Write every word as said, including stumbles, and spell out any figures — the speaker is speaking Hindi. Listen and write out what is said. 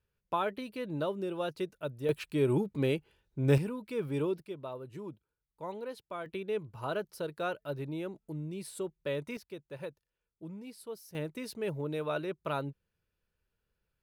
पार्टी के नवनिर्वाचित अध्यक्ष के रूप में नेहरू के विरोध के बावजूद, कांग्रेस पार्टी ने भारत सरकार अधिनियम उन्नीस सौ पैंतीस के तहत उन्नीस सौ सैंतीस में होने वाले प्रांत